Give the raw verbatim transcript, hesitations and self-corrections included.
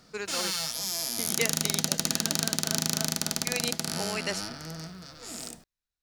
来るのをやっていいや急に思い出した。